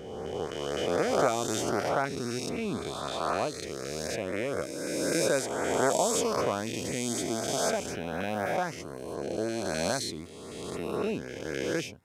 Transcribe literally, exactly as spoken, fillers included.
They're also trying to change the perception of fashion.